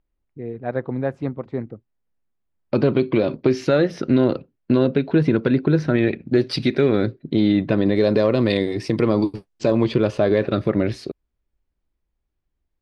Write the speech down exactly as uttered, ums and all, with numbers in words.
Eh, la recomiendo al cien por ciento. Otra película, pues, ¿sabes? No, no de películas, sino películas. A mí de chiquito eh, y también de grande ahora me siempre me ha gustado mucho la saga de Transformers.